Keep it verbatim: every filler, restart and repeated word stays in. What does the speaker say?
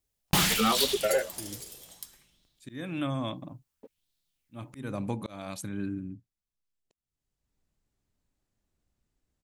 Relacionado con tu carrera. Sí. Si bien no, no aspiro tampoco a ser el,